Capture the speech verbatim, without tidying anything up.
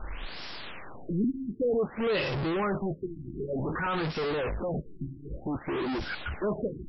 You can say the flip, the ones who the comments are left. Okay.